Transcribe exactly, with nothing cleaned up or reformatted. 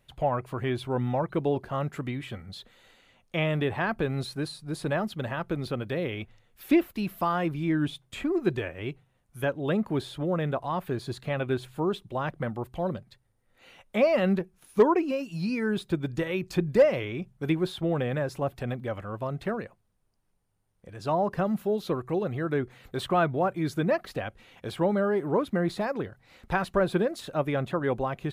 Park for his remarkable contributions. And it happens, this, this announcement happens on a day, fifty-five years to the day that Link was sworn into office as Canada's first black member of Parliament. And thirty-eight years to the day today that he was sworn in as Lieutenant Governor of Ontario. It has all come full circle, and here to describe what is the next step is Rosemary, Rosemary Sadlier, past president of the Ontario Black History